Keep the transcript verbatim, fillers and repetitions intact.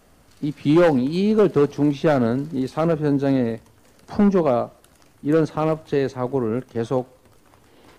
이 비용, 이익을 더 중시하는 이 산업 현장의 풍조가 이런 산업재해 사고를 계속